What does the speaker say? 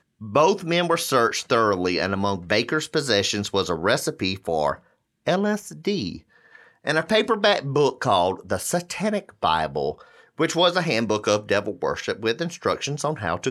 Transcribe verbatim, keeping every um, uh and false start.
Both men were searched thoroughly, and among Baker's possessions was a recipe for L S D and a paperback book called The Satanic Bible, which was a handbook of devil worship with instructions on how to